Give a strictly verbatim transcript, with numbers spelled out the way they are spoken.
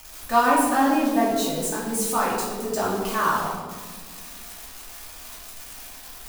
Guy's early adventures and his fight with the dun cow.